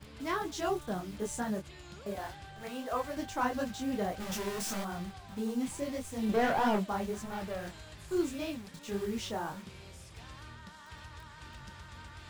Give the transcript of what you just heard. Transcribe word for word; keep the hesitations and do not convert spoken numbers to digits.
Now Jotham, the son of Uzziah, reigned over the tribe of Judah in Jerusalem, being a citizen thereof by his mother, whose name was Jerusha.